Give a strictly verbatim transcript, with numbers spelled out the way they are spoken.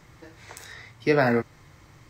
یه برنامه